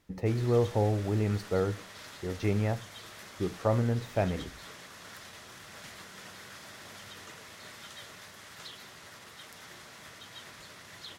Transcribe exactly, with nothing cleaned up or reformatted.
in Tazewell Hall, Williamsburg, Virginia, to a prominent family.